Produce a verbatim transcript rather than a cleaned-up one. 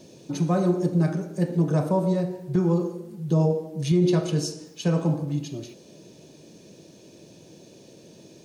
Czuwają etnografowie było do wzięcia przez szeroką publiczność.